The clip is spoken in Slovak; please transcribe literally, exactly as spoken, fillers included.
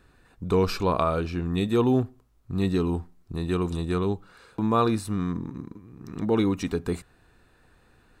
došla až v nedelu, nedelu, nedelu v nedelu. Mali sme, boli určité techniky.